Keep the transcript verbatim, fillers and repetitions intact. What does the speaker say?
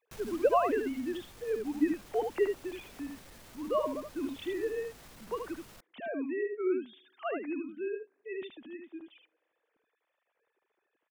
Bu bir aile değildir, bu bir podcast'tir. Burada anlattığımız şeylere bakıp kendi öz kaygınızı